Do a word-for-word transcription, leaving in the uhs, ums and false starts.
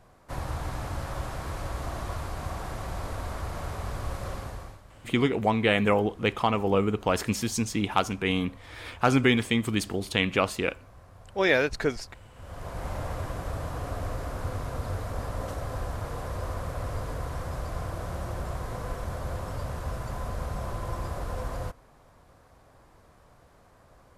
If you look at one game, they're all they're kind of all over the place. Consistency hasn't been hasn't been a thing for this Bulls team just yet. Well, yeah, that's because